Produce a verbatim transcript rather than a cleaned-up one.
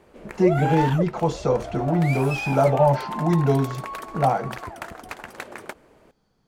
Intégrer Microsoft Windows sous la branche Windows Live.